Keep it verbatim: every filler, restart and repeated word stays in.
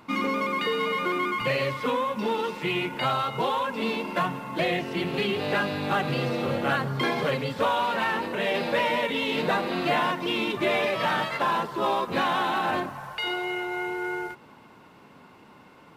De su música bonita les invita a disfrutar su emisora preferida, que aquí llega hasta su hogar.